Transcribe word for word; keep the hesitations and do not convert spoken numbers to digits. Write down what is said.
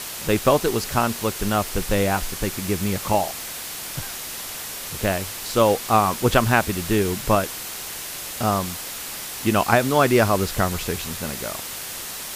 They felt it was conflict enough that they asked if they could give me a call. Okay, so, um, which I'm happy to do, but, um, you know, I have no idea how this conversation is going to go.